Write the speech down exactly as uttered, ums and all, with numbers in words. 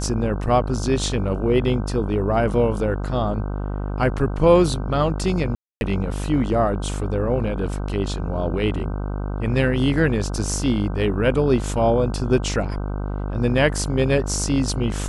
in their proposition of waiting till the arrival of their Khan, I propose mounting and riding a few yards for their own edification while waiting. In their eagerness to see, they readily fall into the trap, and the next minute seize me